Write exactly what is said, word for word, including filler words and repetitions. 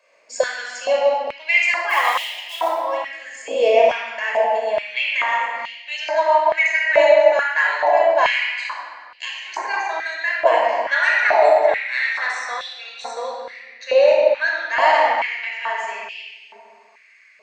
Sabe assim, eu vou conversar com ela. Não vou induzir ela a mudar de opinião nem nada, mas eu só vou conversar com ela e falar da outra parte, a frustração da outra parte. Não é que a outra parte, a sorte que eu sou, quer mandar o que ela vai fazer.